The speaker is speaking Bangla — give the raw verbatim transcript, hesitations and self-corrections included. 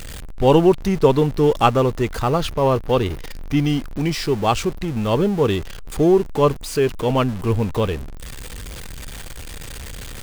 পরবর্তী তদন্ত আদালতে খালাস পাওয়ার পরে তিনি উনিশশো বাষট্টির নভেম্বরে ফোর কর্পসের কমান্ড গ্রহণ করেন।